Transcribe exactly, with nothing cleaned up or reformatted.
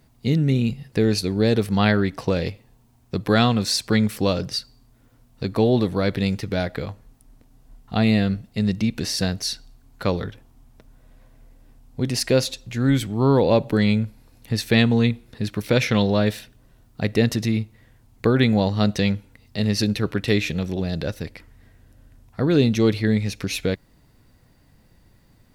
In me there is the red of miry clay, the brown of spring floods, the gold of ripening tobacco. I am, in the deepest sense, colored. We discussed Drew's rural upbringing, his family, his professional life, identity, birding while hunting, and his interpretation of the land ethic. I really enjoyed hearing his perspective.